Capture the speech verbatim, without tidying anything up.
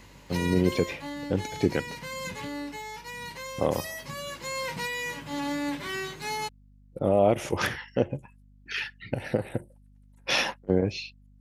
مين يفتتح؟ أنت ابتدي أنت. اه اه عارفه. ماشي.